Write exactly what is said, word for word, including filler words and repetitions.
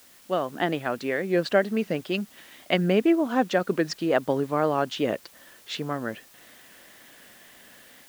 Well, anyhow, dear, you have started me thinking, and maybe we'll have Jockobinski at Bolivar Lodge yet," she murmured.